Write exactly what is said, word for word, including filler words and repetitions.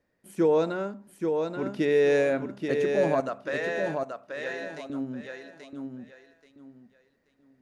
Funciona, funciona, porque, porque é tipo um rodapé, é tipo um rodapé, e aí ele tem um, e aí ele tem um